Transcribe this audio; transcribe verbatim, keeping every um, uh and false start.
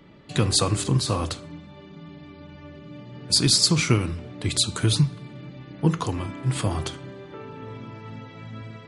ganz sanft und zart. Es ist so schön, dich zu küssen und komme in Fahrt.